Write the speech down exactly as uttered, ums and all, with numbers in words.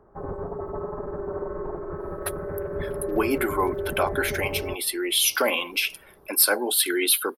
Waid wrote the Doctor Strange miniseries "Strange" and several series for